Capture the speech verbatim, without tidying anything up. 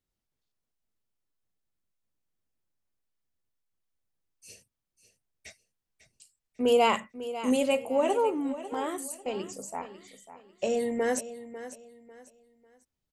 Mira, mi recuerdo más feliz, o sea, el más